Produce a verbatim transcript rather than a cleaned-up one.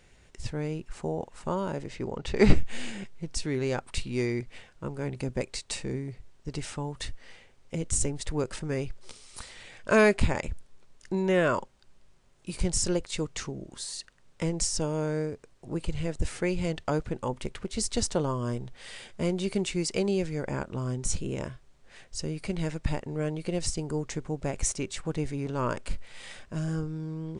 three, four, five if you want to. It's really up to you. I'm going to go back to two, the default. It seems to work for me. Okay, now you can select your tools, and so we can have the freehand open object, which is just a line, and you can choose any of your outlines here. So you can have a pattern run, you can have single, triple, back stitch, whatever you like. Um,